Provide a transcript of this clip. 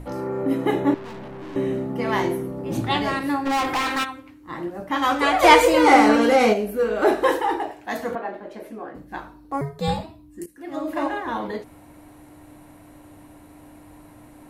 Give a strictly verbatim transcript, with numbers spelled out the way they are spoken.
O que mais? Inscreva no meu canal. Ah, no meu canal tem Tia Simone. Lourenço. Faz propaganda pra Tia Simone, fala. Por quê? Se inscreva no canal, né?